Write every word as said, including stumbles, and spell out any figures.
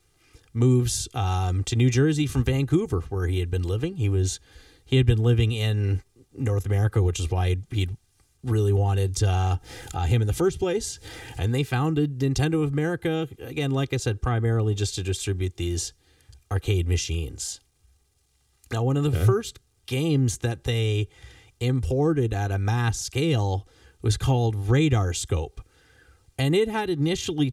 moves um, to New Jersey from Vancouver, where he had been living. He was he had been living in North America, which is why he'd, he'd really wanted uh, uh, him in the first place. And they founded Nintendo of America, again, like I said, primarily just to distribute these arcade machines. Now, one of the okay. first games that they imported at a mass scale was called Radar Scope. And it had initially